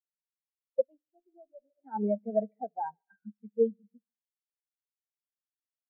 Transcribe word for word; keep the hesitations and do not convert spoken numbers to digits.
Gobeithio bydd wedi cael ei ar gyfer y cyfan achos bydd